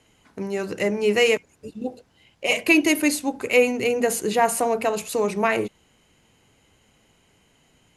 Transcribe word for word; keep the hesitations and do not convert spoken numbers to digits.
A minha, a minha ideia é que o Facebook, é, quem tem Facebook é- ainda já são aquelas pessoas mais